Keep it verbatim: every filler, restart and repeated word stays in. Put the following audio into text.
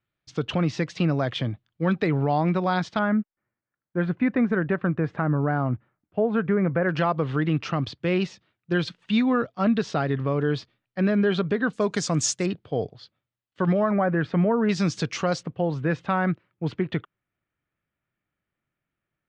It's the twenty sixteen election. Weren't they wrong the last time? There's a few things that are different this time around. Polls are doing a better job of reading Trump's base. There's fewer undecided voters, and then there's a bigger focus on state polls. For more on why there's some more reasons to trust the polls this time, we'll speak to